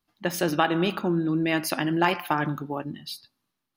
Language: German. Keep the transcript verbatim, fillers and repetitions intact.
dass das Vademecum nunmehr zu einem Leitfaden geworden ist.